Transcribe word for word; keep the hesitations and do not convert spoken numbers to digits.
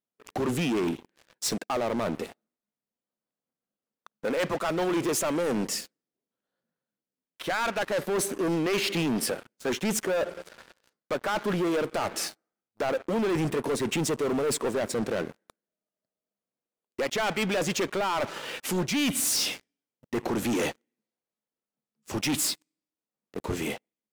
curviei sunt alarmante. În epoca Noului Testament, chiar dacă ai fost în neștiință, să știți că păcatul e iertat, dar unele dintre consecințe te urmăresc o viață întreagă. De aceea Biblia zice clar, fugiți de curvie. Fugiți de curvie.